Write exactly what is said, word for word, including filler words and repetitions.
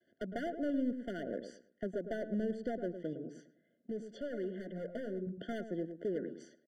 About laying fires, as about most other things, Miss Terry had her own positive theories.